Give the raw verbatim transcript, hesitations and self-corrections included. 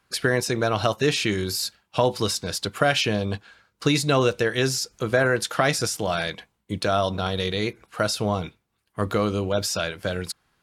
experiencing mental health issues, hopelessness, depression, please know that there is a Veterans Crisis Line. You dial nine eight eight, press one, or go to the website at veterans